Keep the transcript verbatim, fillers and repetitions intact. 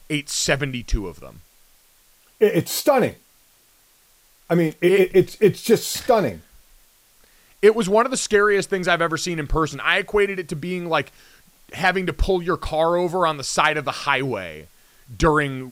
ate seventy-two of them. It's stunning. I mean, it, it, it's it's just stunning. It was one of the scariest things I've ever seen in person. I equated it to being like having to pull your car over on the side of the highway during